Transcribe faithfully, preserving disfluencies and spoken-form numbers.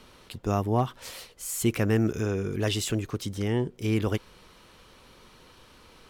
qu'il peut avoir, c'est quand même euh, la gestion du quotidien et le